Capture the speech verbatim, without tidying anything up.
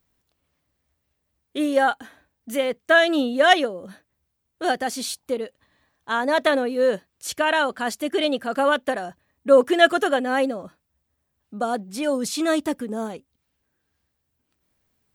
いや、絶対に嫌よ。私知ってる。あなたの言う力を貸してくれに関わったらろくなことがないの。バッジを失いたくない。